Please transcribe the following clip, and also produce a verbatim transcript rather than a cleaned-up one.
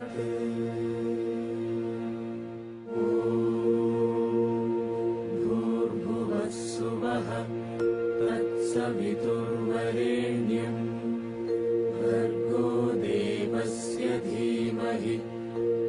भूर्भुवस्सुवः तत्सवितुर्वरेण्यं भर्गो देवस्य धीमहि